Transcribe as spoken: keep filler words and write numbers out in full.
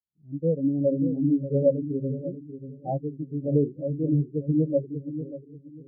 అంటే రెండు వందల మంది ఆసక్తి చూపలేదు అయితే